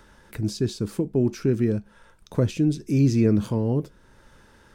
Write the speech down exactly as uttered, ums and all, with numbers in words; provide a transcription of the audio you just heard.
It consists of football trivia questions, easy and hard.